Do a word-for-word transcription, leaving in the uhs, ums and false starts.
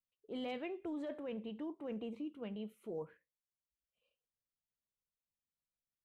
eleven twos are twenty-two, twenty-three, twenty-four.